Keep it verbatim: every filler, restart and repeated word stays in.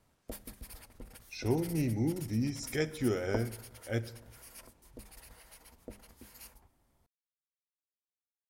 Show me movie schedule at